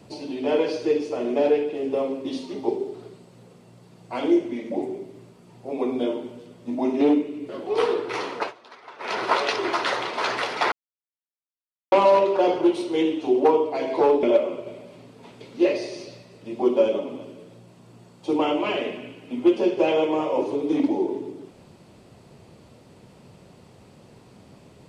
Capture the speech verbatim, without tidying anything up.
The United States and United Kingdom is Igbo. And Igbo, Igbo, all that brings me to what I call dialogue. Yes, Igbo dilemma. To my mind, the greatest dilemma of Igbo